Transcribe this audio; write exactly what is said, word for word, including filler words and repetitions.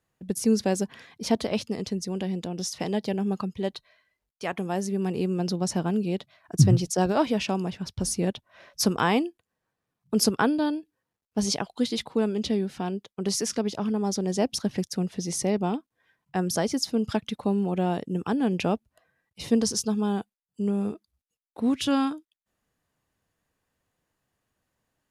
beziehungsweise ich hatte echt eine Intention dahinter und das verändert ja nochmal komplett die Art und Weise, wie man eben an sowas herangeht, als wenn ich jetzt sage, ach ja, schau mal, was passiert. Zum einen und zum anderen, was ich auch richtig cool am Interview fand, und das ist, glaube ich, auch nochmal so eine Selbstreflexion für sich selber, ähm, sei es jetzt für ein Praktikum oder in einem anderen Job, ich finde, das ist nochmal eine gute